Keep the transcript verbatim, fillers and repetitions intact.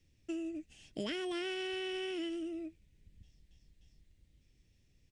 La la.